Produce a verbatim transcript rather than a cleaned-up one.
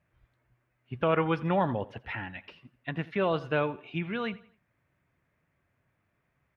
He thought it was normal to panic and to feel as though he really